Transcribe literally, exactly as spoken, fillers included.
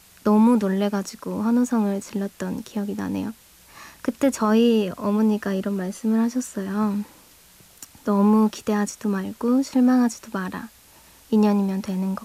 너무 놀래가지고 환호성을 질렀던 기억이 나네요. 그때 저희 어머니가 이런 말씀을 하셨어요. 너무 기대하지도 말고 실망하지도 마라. 인연이면 되는 것